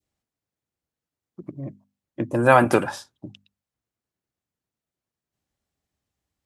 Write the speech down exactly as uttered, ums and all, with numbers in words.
Y tendré aventuras.